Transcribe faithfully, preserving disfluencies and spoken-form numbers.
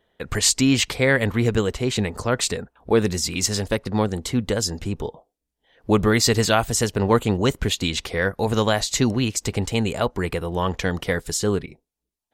at Prestige Care and Rehabilitation in Clarkston, where the disease has infected more than two dozen people. Woodbury said his office has been working with Prestige Care over the last two weeks to contain the outbreak at the long-term care facility.